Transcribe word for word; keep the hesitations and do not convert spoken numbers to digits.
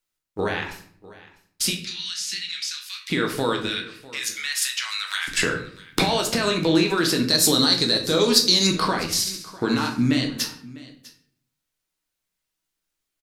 wrath. See, Paul is setting himself up here for the his message on the rapture. Paul is telling believers in Thessalonica that those in Christ were not meant